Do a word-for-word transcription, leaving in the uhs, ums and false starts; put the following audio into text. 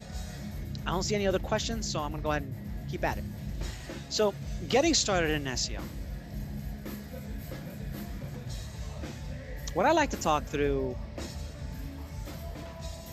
I don't see any other questions, so I'm going to go ahead and keep at it. So, getting started in S E O. What I like to talk through